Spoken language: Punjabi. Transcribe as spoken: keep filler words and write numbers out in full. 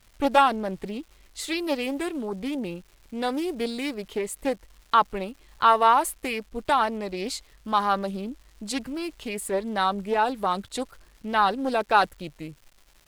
ਪ੍ਰਧਾਨ ਮੰਤਰੀ ਸ਼੍ਰੀ ਨਰਿੰਦਰ ਮੋਦੀ ਨੇ ਨਵੀਂ ਦਿੱਲੀ ਵਿਖੇ ਸਥਿਤ ਆਪਣੇ ਆਵਾਸ ਤੇ ਭੂਟਾਨ ਨਰੇਸ਼ ਮਹਾਮਹਿਮ ਜਿਗਮੇ ਖੇਸਰ ਨਾਮਗਯਾਲ ਵਾਂਗਚੁਕ ਨਾਲ ਮੁਲਾਕਾਤ ਕੀਤੀ।